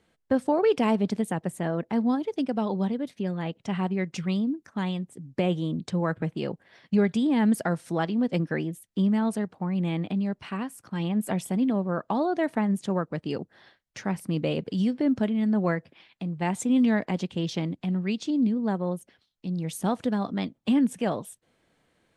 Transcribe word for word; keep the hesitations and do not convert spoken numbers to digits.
Before we dive into this episode, I want you to think about what it would feel like to have your dream clients begging to work with you. Your D Ms are flooding with inquiries, emails are pouring in, and your past clients are sending over all of their friends to work with you. Trust me, babe, you've been putting in the work, investing in your education, and reaching new levels in your self-development and skills.